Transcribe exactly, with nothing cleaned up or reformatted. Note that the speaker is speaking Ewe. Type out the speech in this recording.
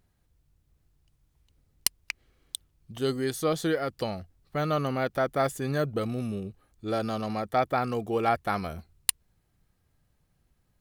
Dzogbesɔsɔe etɔ̃ ƒe nɔnɔmetata si nye gbemumu le nɔnɔmetata nogo la tame.